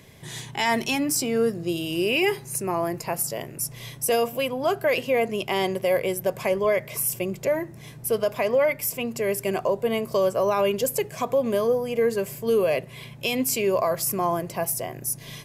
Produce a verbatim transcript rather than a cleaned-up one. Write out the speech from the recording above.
and into the small intestines. So if we look right here at the end, there is the pyloric sphincter. So the pyloric sphincter is going to open and close, allowing just a couple milliliters of fluid into our small intestines.